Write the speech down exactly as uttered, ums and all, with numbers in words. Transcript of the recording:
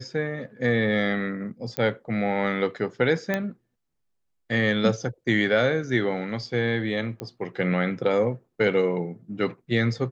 Eh, o sea, como en lo que ofrecen, en las actividades, digo, no sé bien, pues porque no he entrado, pero yo pienso